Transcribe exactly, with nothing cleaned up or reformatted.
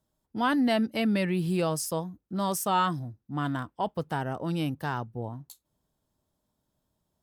Nwanne m emerighị ọsọ n'ọsọ ahụ mana ọ pụtara onye nke abụọ.